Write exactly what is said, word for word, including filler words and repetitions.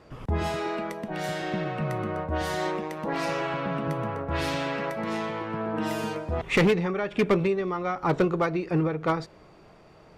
शहीद हेमराज की पत्नी ने मांगा आतंकवादी अनवर का